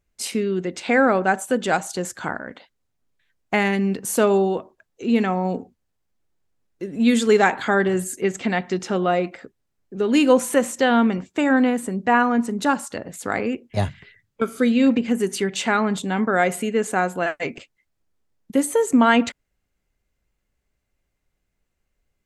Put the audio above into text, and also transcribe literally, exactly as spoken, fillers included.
to the tarot, that's the Justice card. And so, you know, usually that card is is connected to like the legal system and fairness and balance and justice, right? Yeah. But for you, because it's your challenge number, I see this as like, this is my